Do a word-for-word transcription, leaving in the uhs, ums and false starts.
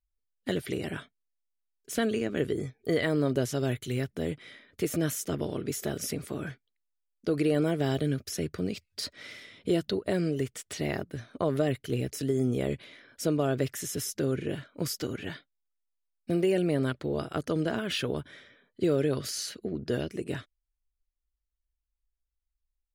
Eller flera. Sen lever vi i en av dessa verkligheter tills nästa val vi ställs inför. Då grenar världen upp sig på nytt i ett oändligt träd av verklighetslinjer som bara växer sig större och större. En del menar på att om det är så gör det oss odödliga.